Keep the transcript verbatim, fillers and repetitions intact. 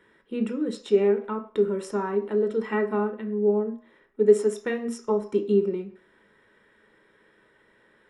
He drew his chair up to her side, a little haggard and worn with the suspense of the evening.